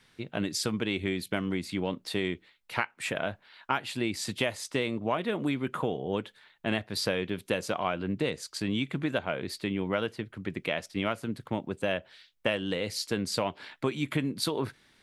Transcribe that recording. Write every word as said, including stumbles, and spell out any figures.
and it's somebody whose memories you want to capture, actually suggesting, why don't we record an episode of Desert Island Discs? And you could be the host and your relative could be the guest, and you ask them to come up with their their list and so on. But you can sort of